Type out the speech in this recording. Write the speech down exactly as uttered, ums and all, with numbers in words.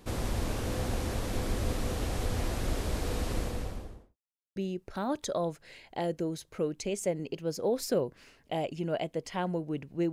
Be part of uh, those protests, and it was also, uh, you know, at the time where we